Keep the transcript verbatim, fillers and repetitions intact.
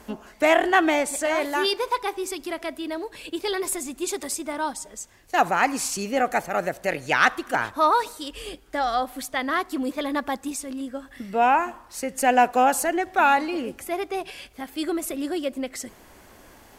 Παίρνα μέσα, έλα. Όχι, δεν θα καθίσω, κυρακατίνα μου. Ήθελα να σας ζητήσω το σίδερό σας. Θα βάλεις σίδερο καθαροδευτεριάτικα? Όχι, το φουστανάκι μου ήθελα να πατήσω λίγο. Μπα, σε τσαλακώσανε πάλι. Ξέρετε, θα φύγουμε σε λίγο για την εξοχή.